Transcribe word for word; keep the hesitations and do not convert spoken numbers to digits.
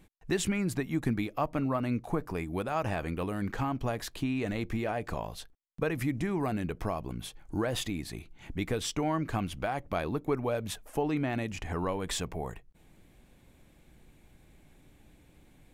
This means that you can be up and running quickly without having to learn complex key and A P I calls. But if you do run into problems, rest easy, because Storm comes backed by LiquidWeb's fully managed heroic support.